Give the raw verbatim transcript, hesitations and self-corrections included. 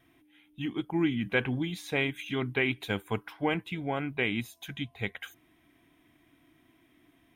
You agree that we save your data for twenty-one days to detect.